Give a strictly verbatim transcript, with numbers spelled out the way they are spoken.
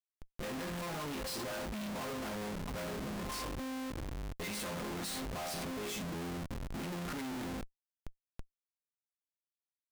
And then finally, it's allowed the automatic credit limits. Based on the risk classification rule, we will create